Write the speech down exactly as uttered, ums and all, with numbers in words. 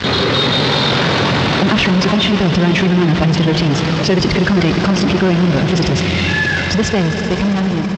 An ashram was eventually built around Sri Ramana by his devotees, so that it could accommodate the constantly growing number of visitors. To this day, they come now and again.